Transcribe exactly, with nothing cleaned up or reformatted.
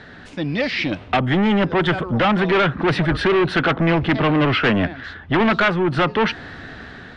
Обвинения против Данцигера классифицируются как мелкие правонарушения. Его наказывают за то, что